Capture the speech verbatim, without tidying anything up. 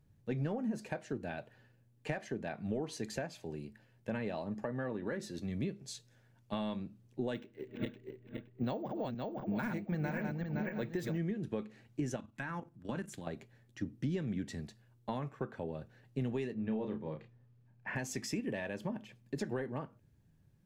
Like, no one has captured that, captured that more successfully than Aiel, and primarily races New Mutants. Um, like, like, no one, no one, like this New Mutants book is about what it's like to be a mutant on Krakoa in a way that no other book has succeeded at as much. It's a great run.